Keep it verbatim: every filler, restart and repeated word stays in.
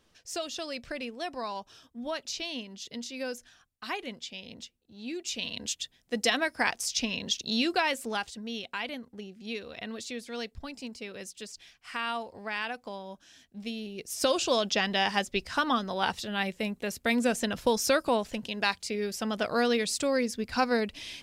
socially pretty liberal. What changed? And she goes, I didn't change. You changed. The Democrats changed. You guys left me. I didn't leave you. And what she was really pointing to is just how radical the social agenda has become on the left. And I think this brings us in a full circle, thinking back to some of the earlier stories we covered